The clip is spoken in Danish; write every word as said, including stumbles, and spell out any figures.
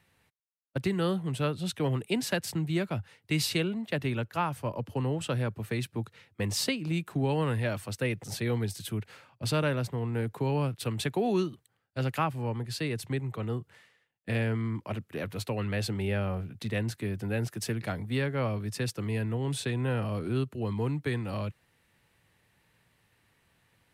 Og det er noget, hun så, så skriver hun, indsatsen virker. Det er sjældent, jeg deler grafer og prognoser her på Facebook, men se lige kurverne her fra Statens Serum Institut. Og så er der ellers nogle kurver, som ser gode ud. Altså grafer, hvor man kan se, at smitten går ned. Øhm, og der, der står en masse mere, de danske, den danske tilgang virker, og vi tester mere end nogensinde, og øget brug af mundbind, og